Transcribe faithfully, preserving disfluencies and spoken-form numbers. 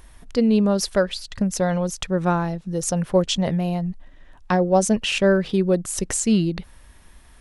Captain Nemo's first concern was to revive this unfortunate man. I wasn't sure he would succeed.